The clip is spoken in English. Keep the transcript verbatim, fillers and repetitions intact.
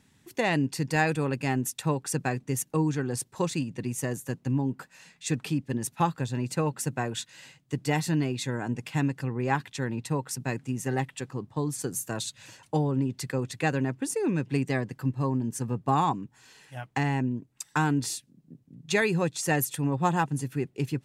Then, to Dowdall again, talks about this odourless putty that he says that the monk should keep in his pocket, and he talks about the detonator and the chemical reactor, and he talks about these electrical pulses that all need to go together. Now, presumably they're the components of a bomb. Yep. Um, and Jerry Hutch says to him, well, what happens if we if you